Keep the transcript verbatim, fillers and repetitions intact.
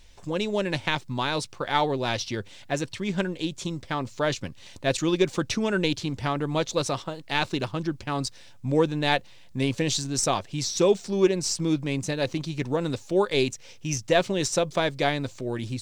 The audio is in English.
twenty-one and a half miles per hour last year as a three hundred eighteen pound freshman. That's really good for a two hundred eighteen pounder, much less an athlete one hundred pounds more than that. And then he finishes this off. He's so fluid and smooth, Mainsaint. I think he could run in the four eights. He's definitely a sub five guy in the forty. He's